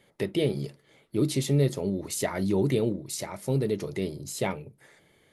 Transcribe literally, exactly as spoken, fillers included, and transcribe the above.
的电影，尤其是那种武侠有点武侠风的那种电影，像